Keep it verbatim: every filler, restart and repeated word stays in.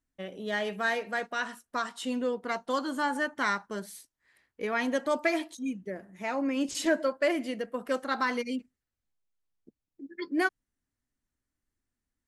É, e aí vai, vai par- partindo para todas as etapas. Eu ainda estou perdida, realmente eu estou perdida, porque eu trabalhei. Não,